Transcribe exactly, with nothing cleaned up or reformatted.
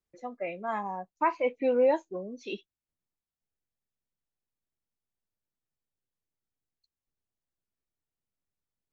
trong cái mà Fast and Furious đúng không chị?